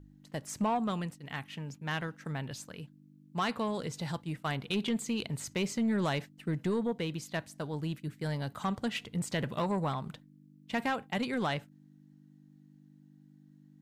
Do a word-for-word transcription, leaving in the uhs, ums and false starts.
that small moments and actions matter tremendously. My goal is to help you find agency and space in your life through doable baby steps that will leave you feeling accomplished instead of overwhelmed. Check out Edit Your Life